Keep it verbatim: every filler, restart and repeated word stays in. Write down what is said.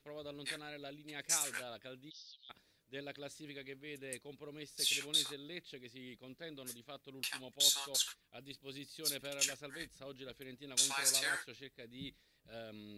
Prova ad allontanare la linea calda, la caldissima della classifica che vede compromesse Cremonese e Lecce che si contendono di fatto l'ultimo posto a disposizione per la salvezza. Oggi la Fiorentina contro la Lazio cerca di um,